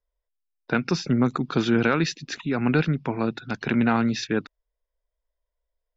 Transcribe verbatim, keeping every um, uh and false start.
Tento snímek ukazuje realistický a moderní pohled na kriminální svět.